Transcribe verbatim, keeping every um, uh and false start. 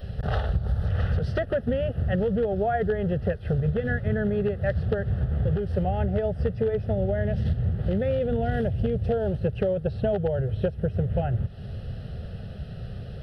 So stick with me and we'll do a wide range of tips from beginner, intermediate, expert. We'll do some on-hill situational awareness. We may even learn a few terms to throw at the snowboarders just for some fun.